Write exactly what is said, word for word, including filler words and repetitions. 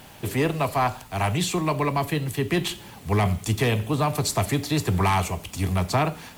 Verina fa raha misy olona mbola mahafeno fepetra mbola midika ihany koa zany fa tsy tafetra izy dia mbola azo ampidirina tsara